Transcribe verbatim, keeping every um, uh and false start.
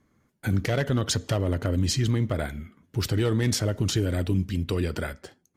Encara que no acceptava l'academicisme imperant, posteriorment se l'ha considerat un pintor lletrat.